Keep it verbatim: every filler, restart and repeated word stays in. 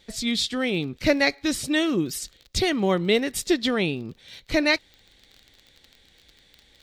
As you stream, connect the snooze. ten more minutes to dream. Connect.